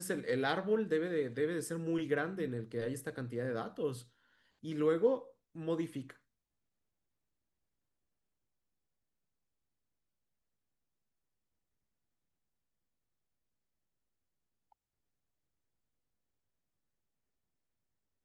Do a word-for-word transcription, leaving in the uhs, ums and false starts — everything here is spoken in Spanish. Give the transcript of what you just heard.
el, el árbol debe de, debe de ser muy grande en el que hay esta cantidad de datos. Y luego modifica.